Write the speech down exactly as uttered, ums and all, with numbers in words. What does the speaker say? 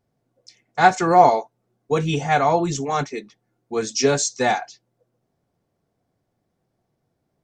After all, what he had always wanted was just that.